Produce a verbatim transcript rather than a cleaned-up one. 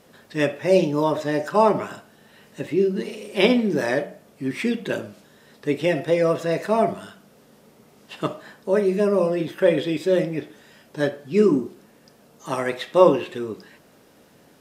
They're paying off their karma. If you end that, you shoot them, they can't pay off their karma. So, or you got all these crazy things that you are exposed to.